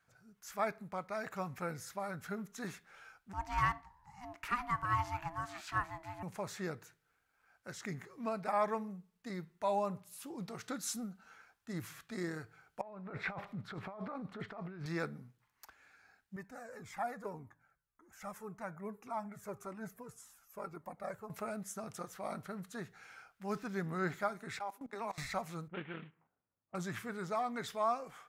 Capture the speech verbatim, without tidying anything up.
zweiten Parteikonferenz zweiundfünfzig wurde ja in keiner Weise Genossenschaftsentwicklung forciert. Es ging immer darum, die Bauern zu unterstützen, die, die Bauernwirtschaften zu fördern, zu stabilisieren. Mit der Entscheidung, Schaffung der Grundlagen des Sozialismus, zweite Parteikonferenz neunzehnhundertzweiundfünfzig, wurde die Möglichkeit geschaffen, Genossenschaften zu entwickeln. Also ich würde sagen, es war